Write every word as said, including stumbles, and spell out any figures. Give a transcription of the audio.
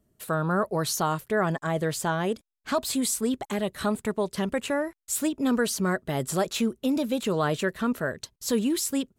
Firmer or softer on either side? Helps you sleep at a comfortable temperature? Sleep Number smart beds let you individualize your comfort, so you sleep